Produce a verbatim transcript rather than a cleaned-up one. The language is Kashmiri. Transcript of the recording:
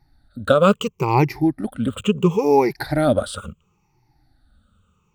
گوا کہ تاج ہوٹلُک لفٹ چھ دۄہے خراب آسان۔